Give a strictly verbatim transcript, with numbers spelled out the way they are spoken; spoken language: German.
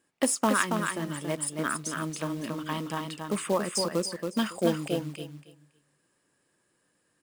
Es war eine seiner letzten Amtshandlungen im Rheinland, bevor er zurück nach Rom ging.